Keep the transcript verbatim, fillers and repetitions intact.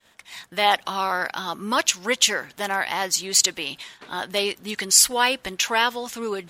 that are uh, much richer than our ads used to be. Uh, they you can swipe and travel through a